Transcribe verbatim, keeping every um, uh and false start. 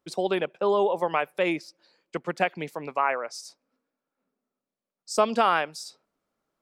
who's holding a pillow over my face to protect me from the virus. Sometimes